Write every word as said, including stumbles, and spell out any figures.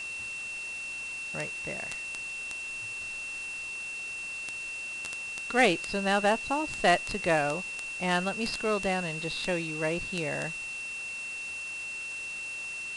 right there. Great, so now that's all set to go, and let me scroll down and just show you right here.